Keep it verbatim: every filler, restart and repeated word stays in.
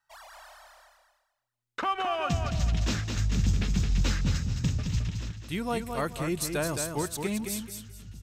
Come on! Do you like arcade-style sports games?